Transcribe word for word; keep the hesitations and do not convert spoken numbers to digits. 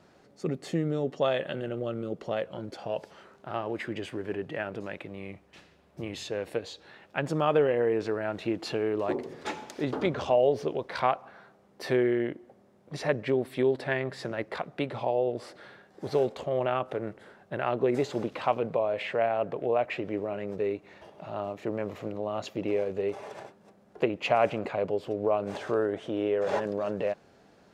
sort of two mil plate and then a one mil plate on top, uh, which we just riveted down to make a new, new surface. And some other areas around here too, like these big holes that were cut to, this had dual fuel tanks and they cut big holes. It was all torn up and, and ugly. This will be covered by a shroud, but we'll actually be running the, uh, if you remember from the last video, the, the charging cables will run through here and then run down.